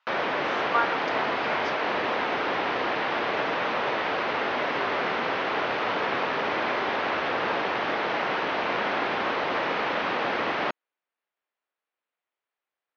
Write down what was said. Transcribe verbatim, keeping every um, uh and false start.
Ебанутая, блядь.